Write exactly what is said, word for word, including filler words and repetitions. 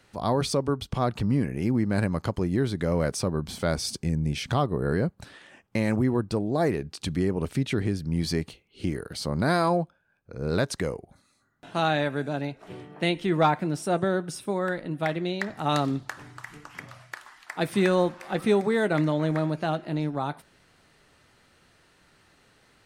our Suburbs Pod community. We met him a couple of years ago at Suburbs Fest in the Chicago area, and we were delighted to be able to feature his music here. So now, let's go. Hi, everybody. Thank you, Rockin' the Suburbs, for inviting me. Um, I feel I feel weird. I'm the only one without any rock.